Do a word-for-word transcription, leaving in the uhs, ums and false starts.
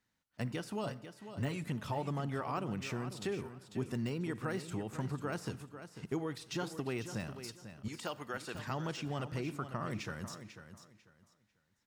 And guess what? And guess what? Now you can call them on your auto insurance too, with the Name Your Price tool from Progressive. It works just the way it sounds. You tell Progressive how much you want to pay for car insurance,